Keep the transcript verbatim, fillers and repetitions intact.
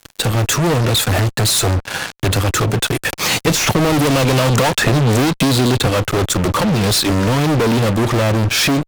Literatur und das Verhältnis zum Literaturbetrieb. Jetzt stromern wir mal genau dorthin, wo diese Literatur zu bekommen ist, im neuen Berliner Buchladen Schick